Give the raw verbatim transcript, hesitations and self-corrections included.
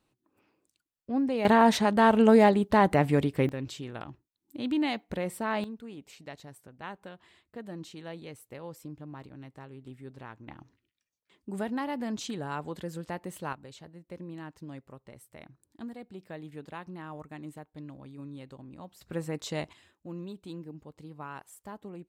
Unde era așadar loialitatea Vioricăi Dăncilă? Ei bine, presa a intuit și de această dată că Dăncilă este o simplă marionetă a lui Liviu Dragnea. Guvernarea Dăncilă a avut rezultate slabe și a determinat noi proteste. În replică, Liviu Dragnea a organizat pe nouă iunie două mii optsprezece un meeting împotriva statului